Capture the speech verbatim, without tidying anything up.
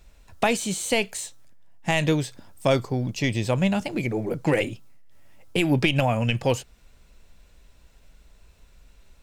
Bassist Segs handles vocal duties. I mean, I think we can all agree it would be nigh on impossible